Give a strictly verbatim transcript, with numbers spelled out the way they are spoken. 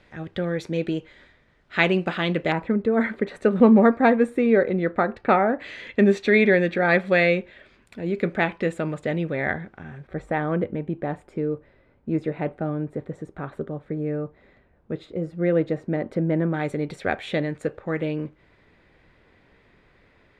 outdoors, maybe hiding behind a bathroom door for just a little more privacy, or in your parked car in the street or in the driveway. Uh, you can practice almost anywhere. Uh, for sound, it may be best to use your headphones if this is possible for you, which is really just meant to minimize any disruption and supporting